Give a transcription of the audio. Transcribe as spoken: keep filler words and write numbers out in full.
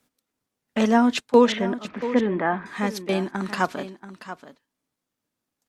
A large portion of the cylinder has been uncovered.